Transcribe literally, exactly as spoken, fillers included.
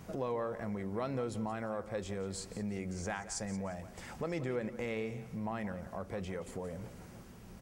lower, and we run those minor arpeggios in the exact same way. Let me do an A minor arpeggio for you.